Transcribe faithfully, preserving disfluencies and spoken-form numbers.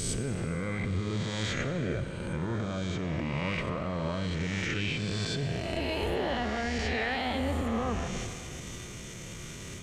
This is Merlin Hood of Australia, and organizer of the March for Our Lives demonstration in Sydney.